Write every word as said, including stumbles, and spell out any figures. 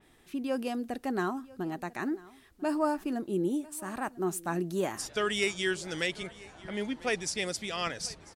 Video game terkenal mengatakan bahwa film ini syarat nostalgia. thirty-eight years in the making. I mean, we played this game, let's be honest.